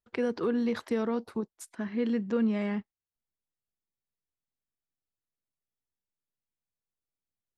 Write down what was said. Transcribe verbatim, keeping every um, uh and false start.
كده تقول لي اختيارات وتسهل لي الدنيا يعني.